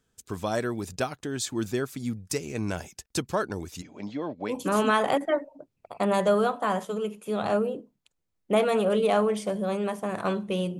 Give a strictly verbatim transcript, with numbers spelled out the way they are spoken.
Provider with doctors who are there for you day and night to partner with you in your waking. ما هو مع الأسف أنا دورت على شغل كتير قوي، دايما يقول لي أول شهرين مثلا unpaid،